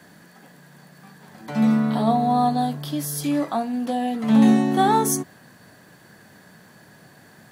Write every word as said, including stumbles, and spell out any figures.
I wanna kiss you underneath the